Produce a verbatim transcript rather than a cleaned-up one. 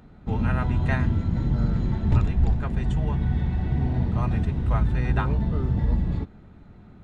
Uống Arabica. À. Nó thích uống cà phê chua. Ừ. Con này thích cà phê đắng. Ừ.